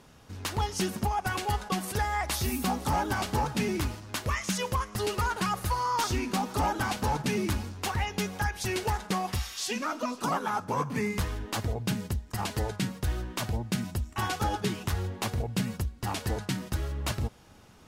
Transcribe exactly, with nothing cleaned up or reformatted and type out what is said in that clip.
When she's bored and want to flex, she go call her Bobby. When she want to learn her phone, she go call her Bobby. But anytime she want to, she not go call her Bobby. A Bobby, a Bobby, a Bobby, a Bobby, a Bobby, a Bobby.